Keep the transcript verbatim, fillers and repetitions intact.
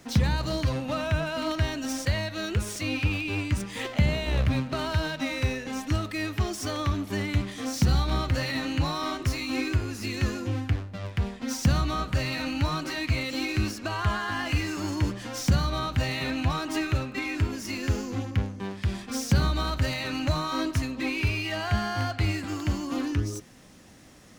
Travel the world and the seven seas. Everybody's looking for something. Some of them want to use you. Some of them want to get used by you. Some of them want to abuse you. Some of them want to be abused.